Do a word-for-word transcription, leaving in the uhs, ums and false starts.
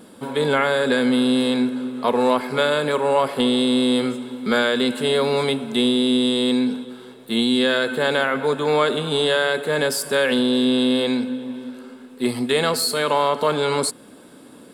رب العالمين الرحمن الرحيم مالك يوم الدين إياك نعبد وإياك نستعين اهدنا الصراط المستقيم